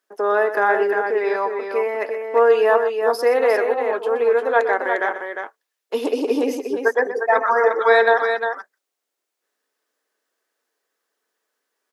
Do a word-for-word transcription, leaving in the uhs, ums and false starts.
todo de cada libro que veo, porque podría, no sé, leer como muchos libros de la carrera. Y siento que está muy buena.